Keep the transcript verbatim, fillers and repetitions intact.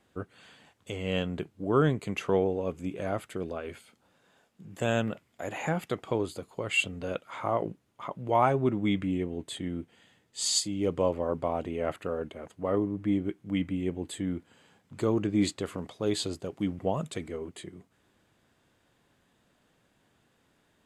and we're in control of the afterlife, then I'd have to pose the question that how, how why would we be able to see above our body after our death? Why would we be, we be able to go to these different places that we want to go to?